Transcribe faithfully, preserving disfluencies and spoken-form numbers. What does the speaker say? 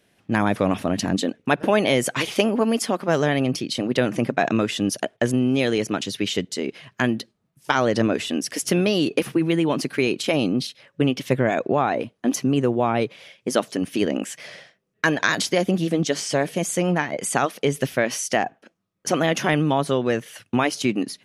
Now I've gone off on a tangent. My point is, I think when we talk about learning and teaching, we don't think about emotions as nearly as much as we should do. And valid emotions. Because to me, if we really want to create change, we need to figure out why. And to me, the why is often feelings. And actually, I think even just surfacing that itself is the first step. Something I try and model with my students.